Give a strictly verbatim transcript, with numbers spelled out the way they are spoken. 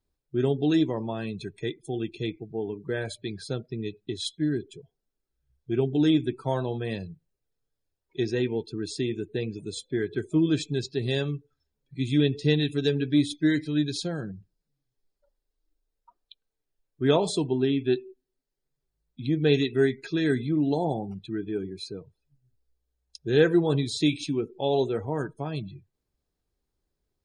We don't believe our minds are fully capable of grasping something that is spiritual. We don't believe the carnal man is able to receive the things of the Spirit. They're foolishness to him because you intended for them to be spiritually discerned. We also believe that you've made it very clear you long to reveal yourself. That everyone who seeks you with all of their heart find you.